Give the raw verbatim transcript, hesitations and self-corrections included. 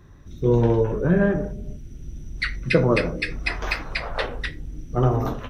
so கிட்ட போகிறேன் வேணாம் வேணாம்